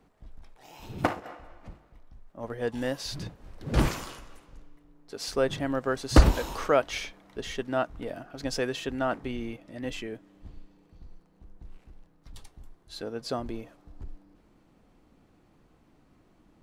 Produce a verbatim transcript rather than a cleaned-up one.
Overhead missed. It's a sledgehammer versus a crutch. This should not, yeah, I was gonna say this should not be an issue. So that zombie